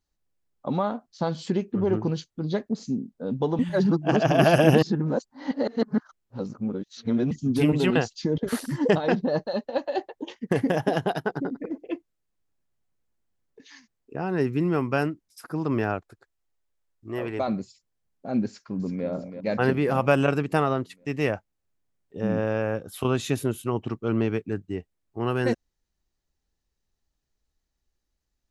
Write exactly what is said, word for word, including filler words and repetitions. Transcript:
Ama sen sürekli Hı böyle hı. konuşup duracak mısın? E, Balım biraz burası sürmez. Hazım burası. Benim canım Cimci demek mi? istiyorum. Aynen. Yani bilmiyorum, ben sıkıldım ya artık. Ne bileyim. Ben de ben de sıkıldım ya Hani bir gerçekten. haberlerde bir tane adam çıktıydı ya. Hı. eee soda şişesinin üstüne oturup ölmeyi bekledi diye. Ona benzer.